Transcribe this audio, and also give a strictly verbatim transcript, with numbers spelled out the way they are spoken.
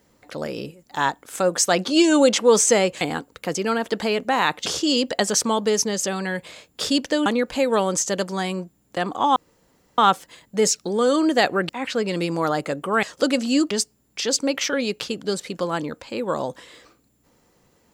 at folks like you, which will say, because you don't have to pay it back. Keep, as a small business owner, keep those on your payroll instead of laying them off. off. This loan that we're actually going to be more like a grant. Look, if you just, just make sure you keep those people on your payroll.